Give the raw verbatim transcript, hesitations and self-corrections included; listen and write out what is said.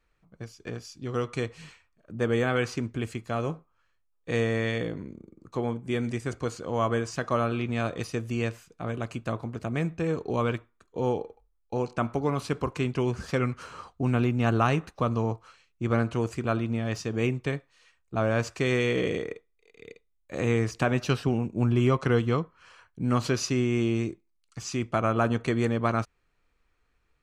Es, es, yo creo que deberían haber simplificado, eh, como bien dices, pues, o haber sacado la línea ese diez, haberla quitado completamente, o haber, o, o tampoco no sé por qué introdujeron una línea light cuando iban a introducir la línea ese veinte. La verdad es que eh, están hechos un, un lío, creo yo. No sé si, si para el año que viene van a